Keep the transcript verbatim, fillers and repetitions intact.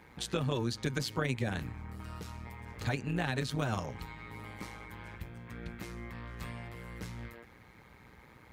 Attach the hose to the spray gun. Tighten that as well.